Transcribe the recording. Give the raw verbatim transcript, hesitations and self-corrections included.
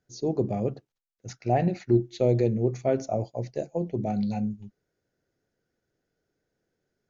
so gebaut, dass kleine Flugzeuge notfalls auch auf der Autobahn landen.